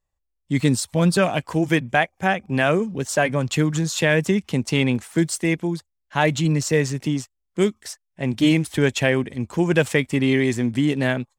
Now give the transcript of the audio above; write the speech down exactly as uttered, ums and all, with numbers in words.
You can sponsor a COVID backpack now with Saigon Children's Charity containing food staples, hygiene necessities, books and games to a child in COVID-affected areas in Vietnam